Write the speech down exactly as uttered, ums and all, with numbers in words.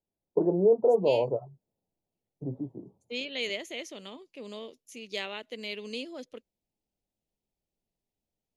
Porque mientras no, o Sí. sea, difícil. Sí, la idea es eso, ¿no? Que uno, si ya va a tener un hijo, es porque